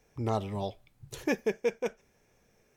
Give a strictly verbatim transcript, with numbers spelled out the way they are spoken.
Not at all.